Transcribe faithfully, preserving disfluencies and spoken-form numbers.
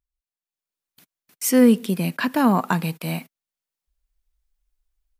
吸う息で肩を上げて、